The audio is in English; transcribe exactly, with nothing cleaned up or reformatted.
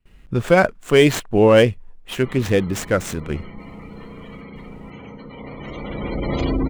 The fat-faced boy shook his head disgustedly.